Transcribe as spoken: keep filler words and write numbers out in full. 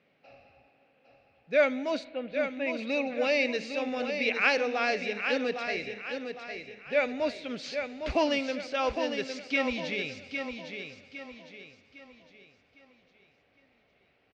There are Muslims who think Lil Wayne is someone to be idolized and imitated. There are Muslims pulling themselves into skinny jeans.